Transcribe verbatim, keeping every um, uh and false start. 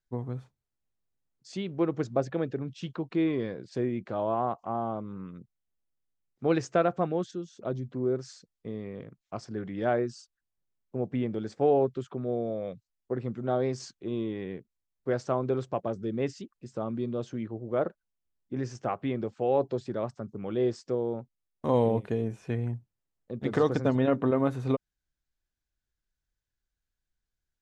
Pues, Sí, bueno, pues básicamente era un chico que se dedicaba a mm, molestar a famosos, a youtubers, eh, a celebridades, como pidiéndoles fotos, como por ejemplo una vez eh, fue hasta donde los papás de Messi, que estaban viendo a su hijo jugar, y les estaba pidiendo fotos y era bastante molesto. oh, eh, ok, sí. Y entonces, creo que pues en- también el problema es eso.